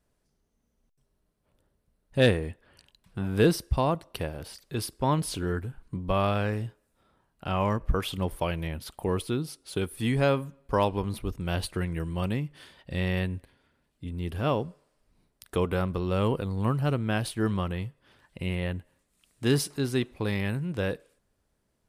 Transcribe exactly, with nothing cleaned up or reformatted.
Hey, this podcast is sponsored by our personal finance courses. So if you have problems with mastering your money and you need help, go down below and learn how to master your money. And this is a plan that